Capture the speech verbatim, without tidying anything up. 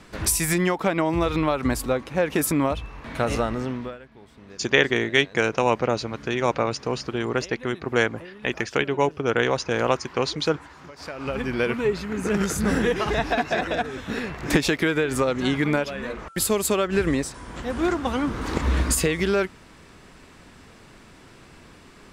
Sizin yok hani onların var mesela, herkesin var. Kazanız mübarek olsun derim. See eelkõige kõikide tavapärasemate igapäevaste ostude juures tekivaid probleeme. Näiteks toidukaupade, rõivaste ja jalatsite ostmisel. Başarılar dilerim. Bu da işimizden iyisin oluyor. Teşekkür ederiz abi. İyi günler. Bir soru sorabilir miyiz? E buyurun bakalım. Sevgililer